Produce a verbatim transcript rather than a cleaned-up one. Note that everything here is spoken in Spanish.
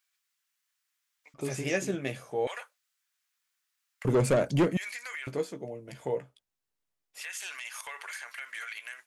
Entonces, o sea, si ya es el mejor. Porque, o sea, yo, yo entiendo virtuoso como el mejor. Si es el mejor, por ejemplo, en violín, en